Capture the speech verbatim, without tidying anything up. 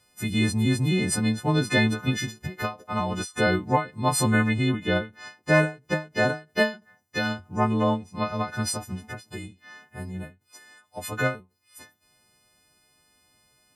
for years and years and years. I mean, it's one of those games that literally just pick up and I'll just go, right, muscle memory, here we go. Da, da, da, da, da, run along, like, like that kind of stuff, and just press B, and you know, off I go.